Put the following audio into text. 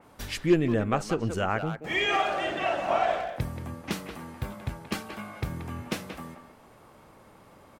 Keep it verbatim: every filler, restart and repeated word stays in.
spüren in der Masse und sagen: Wir sind das Volk!